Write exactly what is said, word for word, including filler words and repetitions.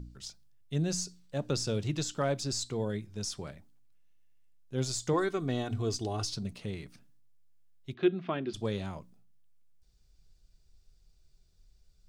In this episode, he describes his story this way. There's a story of a man who was lost in a cave. He couldn't find his way out.